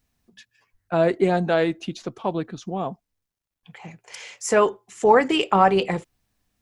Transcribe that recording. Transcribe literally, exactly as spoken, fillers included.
uh, and I teach the public as well. Okay. So for the audience,